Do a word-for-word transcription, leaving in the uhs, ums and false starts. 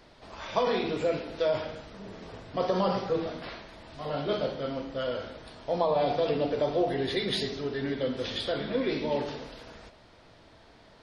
hariduselt matemaatikaõpetaja. Ma olen lõpetanud omal ajal Tallinna Pedagoogilise Instituudi, nüüd on ta siis Tallinna Ülikool.